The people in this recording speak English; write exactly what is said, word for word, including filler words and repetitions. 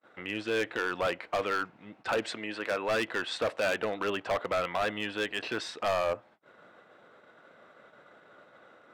music or like other types of music I like or stuff that I don't really talk about in my music. It's just uh